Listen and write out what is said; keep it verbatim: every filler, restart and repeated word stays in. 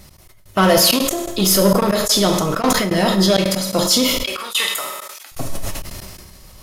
Par la suite, il se reconvertit en tant qu'entraîneur, directeur sportif et consultant.